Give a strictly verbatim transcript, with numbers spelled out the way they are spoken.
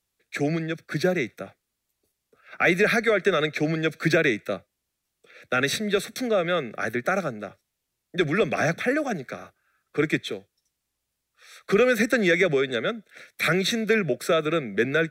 교문 옆 그 자리에 있다. 아이들 하교할 때 나는 교문 옆 그 자리에 있다. 나는 심지어 소풍 가면 아이들 따라간다. 근데 물론 마약 팔려고 하니까 그렇겠죠. 그러면서 했던 이야기가 뭐였냐면 당신들 목사들은 맨날